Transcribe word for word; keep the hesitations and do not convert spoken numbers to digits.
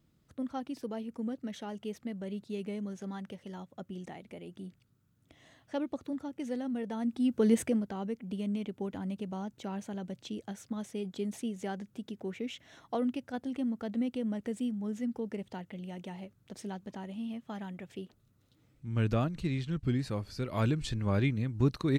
पख्तूनख्वा की सूबाई हुकूमत मशाल केस में बरी किए गए मुल्ज़मान के खिलाफ अपील दायर करेगी। खैबर पख्तूनख्वा के ज़िला मर्दान की पुलिस के मुताबिक डीएनए रिपोर्ट आने के बाद चार साला बच्ची अस्मा से जिनसी ज़्यादती की कोशिश और उनके कत्ल के मुकदमे के मरकज़ी मुल्ज़िम को गिरफ्तार कर लिया गया है। तफसीलात बता रहे हैं फारान रफ़ी। मर्दान के रीजनल पुलिस ऑफिसर आलिम शनवारी ने बुध को